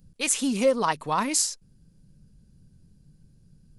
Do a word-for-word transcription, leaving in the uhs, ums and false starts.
Is he here likewise?